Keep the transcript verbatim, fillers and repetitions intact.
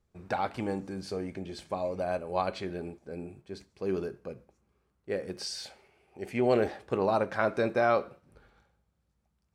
documented so you can just follow that and watch it and, and just play with it. But yeah, it's if you want to put a lot of content out,